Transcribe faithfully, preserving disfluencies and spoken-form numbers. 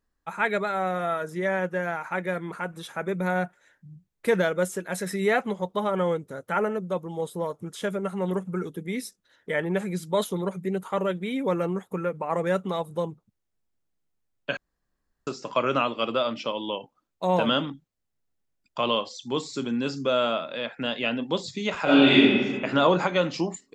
حاجة بقى زيادة، حاجة محدش حاببها كده. بس الأساسيات نحطها أنا وأنت. تعالى نبدأ بالمواصلات. أنت شايف إن إحنا نروح بالأتوبيس، يعني نحجز باص ونروح بيه نتحرك بيه، ولا نروح كل بعربياتنا أفضل؟ استقرينا على الغردقة إن شاء الله. آه. تمام. خلاص بص، بالنسبة احنا يعني بص في حلين. احنا أول حاجة نشوف